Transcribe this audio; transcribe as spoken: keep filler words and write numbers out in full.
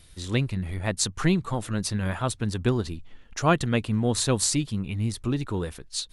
Lincoln, who had supreme confidence in her husband's ability, tried to make him more self-seeking in his political efforts.